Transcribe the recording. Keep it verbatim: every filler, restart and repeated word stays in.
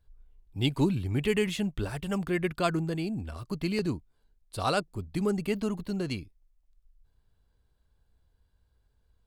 నీకు limited edition platinum credit card ఉందని నాకు తెలియదు. చాలా కొద్దిమందికే దొరుకుతుందది.